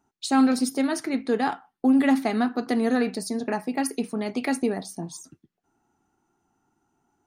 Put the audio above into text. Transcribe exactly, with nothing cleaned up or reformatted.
Segons el sistema d'escriptura, un grafema pot tenir realitzacions gràfiques i fonètiques diverses.